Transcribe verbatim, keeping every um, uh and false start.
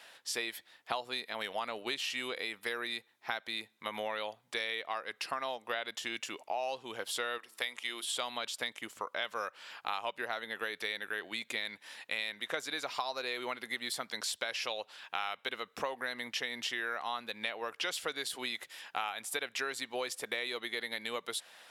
safe, healthy, and we want to wish you a very happy Memorial Day. Our eternal gratitude to all who have served. Thank you so much. Thank you forever. I uh, hope you're having a great day and a great weekend. And because it is a holiday, we wanted to give you something special, a uh, bit of a programming change here on the network just for this week. Uh, instead of Jersey Boys today, you'll be getting a new episode